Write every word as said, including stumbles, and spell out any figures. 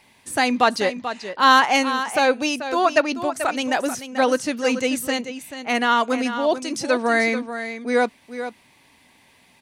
Same budget. Same budget. Uh, and uh, so and we so thought we that we'd booked something that was something relatively, relatively decent. decent. And uh, when and, we walked, uh, when into, we walked the room, into the room, we were... We were